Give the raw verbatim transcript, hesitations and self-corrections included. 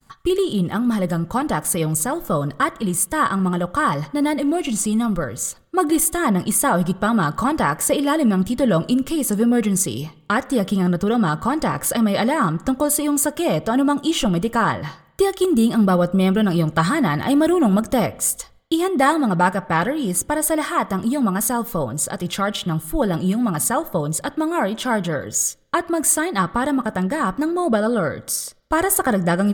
Piliin ang mahalagang contact sa iyong cellphone at ilista ang mga lokal na non-emergency numbers. Maglista ng isa o higit pang mga contacts sa ilalim ng titulong in case of emergency. At tiyaking ang naturang mga contacts ay may alam tungkol sa iyong sakit o anumang isyong medikal. Tiyakin ding ang bawat membro ng iyong tahanan ay marunong mag-text. Ihanda ang mga backup batteries para sa lahat ng iyong mga cellphones at i-charge ng full ang iyong mga cellphones at mga rechargers. At mag-sign up para makatanggap ng mobile alerts. Para sa karagdagang